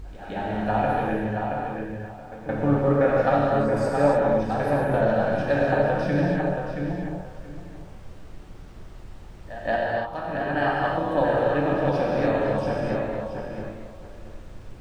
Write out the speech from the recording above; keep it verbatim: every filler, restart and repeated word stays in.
يعني انت عارف ال- انت كل برجر خمس برجر كده ومش عارف، انت مش قادر حتى تشمه. اعتقد ان انا حاططها تقريبا اتناشر دقيقة او اتناشر دقيقة.